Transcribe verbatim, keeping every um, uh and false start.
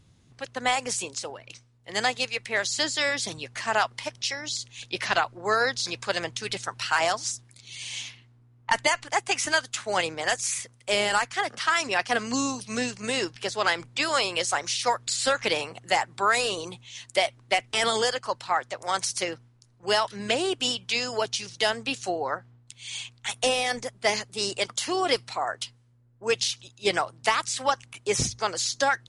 put the magazines away. And then I give you a pair of scissors, and you cut out pictures, you cut out words, and you put them in two different piles. At that, that takes another twenty minutes, and I kind of time you. I kind of move, move, move, because what I'm doing is I'm short-circuiting that brain, that, that analytical part that wants to, well, maybe do what you've done before, and the, the intuitive part, which, you know, that's what is going to start